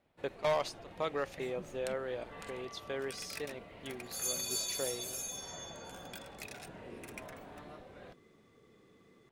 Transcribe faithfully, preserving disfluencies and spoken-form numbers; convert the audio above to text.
The karst topography of the area creates very scenic views on this trail.